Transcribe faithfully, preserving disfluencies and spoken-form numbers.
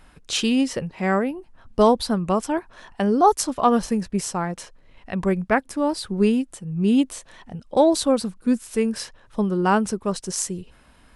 cheese and herring, bulbs and butter, and lots of other things besides, and bring back to us wheat and meat and all sorts of good things from the lands across the sea.